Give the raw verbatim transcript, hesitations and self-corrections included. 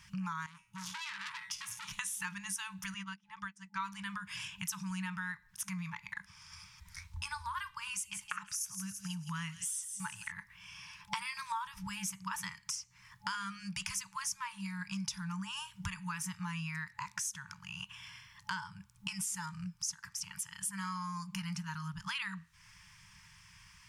my hair. Just because seven is a really lucky number. It's a godly number. It's a holy number. It's going to be my hair. In a lot of ways, it absolutely was my hair. And in a lot of ways, it wasn't. Um, because it was my hair internally, but it wasn't my hair externally, um, in some circumstances. And I'll get into that a little bit later.